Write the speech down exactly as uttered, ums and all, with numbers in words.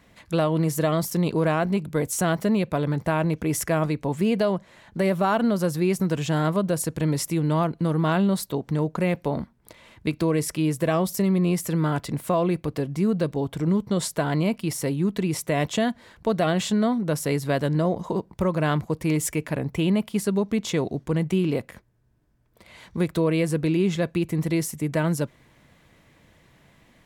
Glavni zdravstveni uradnik Brett Sutton je parlamentarni preiskavi povedal, da je varno za zvezno državo, da se premesti v nor- normalno stopnjo ukrepov. Viktorijski zdravstveni minister Martin Foley potrdil, da bo trenutno stanje, ki se jutri izteče, podaljšano, da se izvede nov ho- program hotelske karantene, ki se bo pričel v ponedeljek. Viktorija je zabeležila petintrideseti dan za